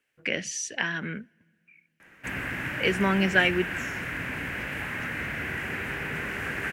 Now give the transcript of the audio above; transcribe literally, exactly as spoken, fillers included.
focus, um, as long as I would